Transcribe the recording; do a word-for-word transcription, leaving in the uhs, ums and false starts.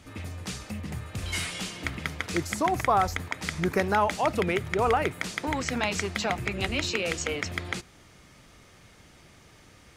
It's so fast, you can now automate your life. Automated chopping initiated.